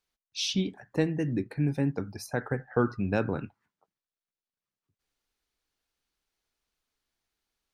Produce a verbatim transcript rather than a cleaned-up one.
She attended the Convent of the Sacred Heart in Dublin.